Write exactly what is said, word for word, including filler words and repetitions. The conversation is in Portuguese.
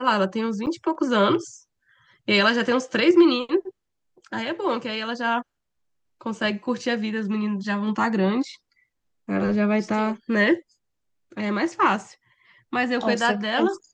lá, ela tem uns vinte e poucos anos, e aí ela já tem uns três meninos. Aí é bom, que aí ela já consegue curtir a vida, os meninos já vão estar grandes, ela já vai estar, Sim. né? Aí é mais fácil. Mas eu cuidar Nossa, dela,